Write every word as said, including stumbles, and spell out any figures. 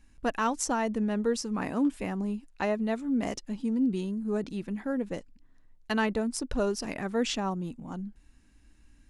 But outside the members of my own family, I have never met a human being who had even heard of it, and I don't suppose I ever shall meet one.